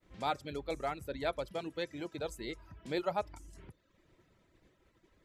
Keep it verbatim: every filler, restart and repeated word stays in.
मार्च में local brand सरिया पचपन रुपए किलो की दर से मिल रहा था।